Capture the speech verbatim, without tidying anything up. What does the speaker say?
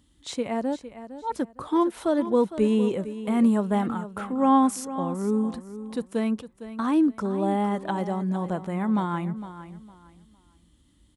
she added. What a comfort it will be if any of them are cross or rude to think, I'm glad I don't know that they're mine.